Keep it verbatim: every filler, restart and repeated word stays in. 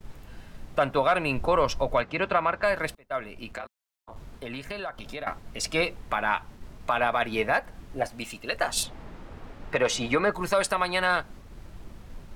Tanto Garmin, Coros o cualquier otra marca es respetable y cada uno elige la que quiera. Es que para, para variedad, las bicicletas. Pero si yo me he cruzado esta mañana